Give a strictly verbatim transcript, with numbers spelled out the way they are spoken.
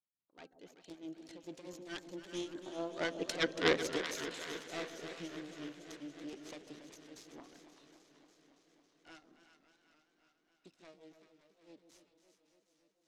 like this painting because it does not contain all of the characteristics of the paintings and to be accepted into this launch. Um, because it's